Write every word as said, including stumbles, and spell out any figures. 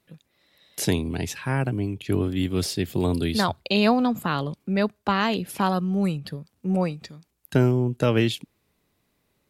Sim, mas raramente eu ouvi você falando isso. Não, eu não falo. Meu pai fala muito, muito. Então, talvez